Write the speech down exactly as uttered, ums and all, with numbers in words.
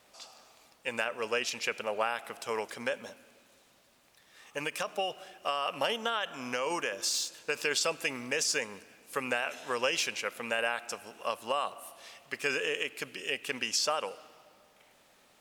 in that relationship and a lack of total commitment. And the couple uh, might not notice that there's something missing from that relationship, from that act of, of love, because it, it, could be, it can be subtle.